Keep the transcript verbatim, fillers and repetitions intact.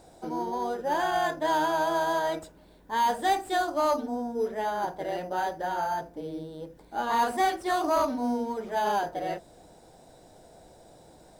Мура дать, а за цього мужа треба дати, а за цього мужа треба